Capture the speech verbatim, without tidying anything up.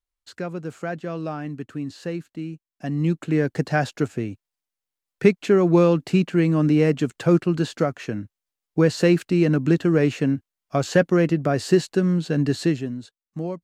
Discover the fragile line between safety and nuclear catastrophe. Picture a world teetering on the edge of total destruction, where safety and obliteration are separated by systems and decisions more